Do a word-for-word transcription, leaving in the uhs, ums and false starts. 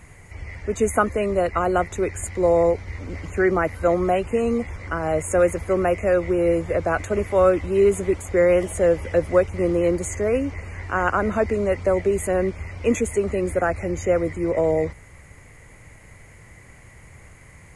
which is something that I love to explore through my filmmaking. Uh, so as a filmmaker with about twenty-four years of experience of, of working in the industry, uh, I'm hoping that there'll be some interesting things that I can share with you all.